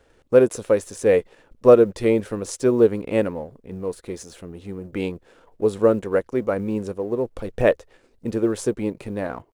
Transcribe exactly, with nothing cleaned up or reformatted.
Let it suffice to say, blood obtained from a still-living animal, in most cases from a human being, was run directly by means of a little pipette into the recipient canal.